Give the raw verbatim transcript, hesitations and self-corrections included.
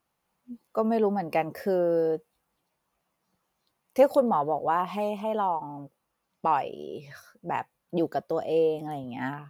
ก็ไม่รู้เหมือนกัน คือ ที่คุณหมอบอกว่า ให้ ให้ลองปล่อย แบบอยู่กับตัวเอง อะไรอย่างเงี้ย